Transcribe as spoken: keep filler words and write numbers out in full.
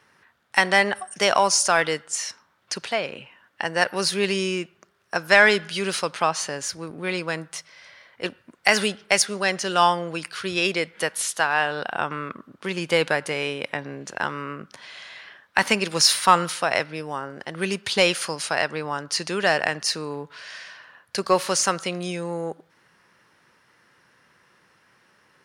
And then they all started to play. And that was really a very beautiful process. We really went, it, as we as we went along, we created that style um, really day by day. And um, I think it was fun for everyone and really playful for everyone to do that and to to go for something new.